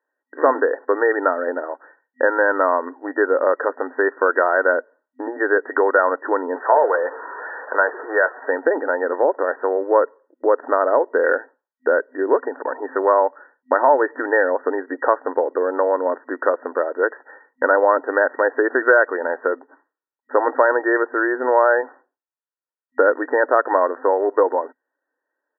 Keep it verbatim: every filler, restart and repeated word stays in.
someday, but maybe not right now. And then um, we did a, a custom safe for a guy that needed it to go down a twenty inch hallway. And I, he asked the same thing, can I get a vault door? I said, well, what, what's not out there that you're looking for? And he said, well, my hallway's too narrow, so it needs to be custom vault door, and no one wants to do custom projects. And I want it to match my safe exactly. And I said, someone finally gave us a reason why that we can't talk them out of, so we'll build one.